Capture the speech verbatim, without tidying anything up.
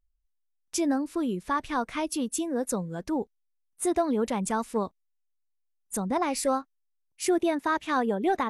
智能赋予发票开具金额总额度，自动流转交付。总的来说，数电发票有六大